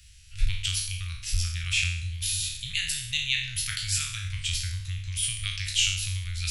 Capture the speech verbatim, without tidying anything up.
Podczas obrad zabiera się głos i między innymi jednym z takich zadań podczas tego konkursu dla tych trzyosobowych zespołów